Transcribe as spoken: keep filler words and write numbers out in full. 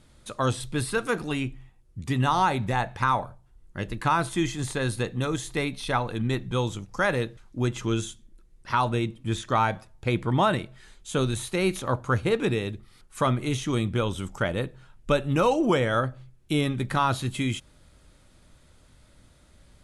are specifically denied that power, right? The Constitution says that no state shall emit bills of credit, which was how they described paper money. So the states are prohibited from issuing bills of credit, but nowhere in the Constitution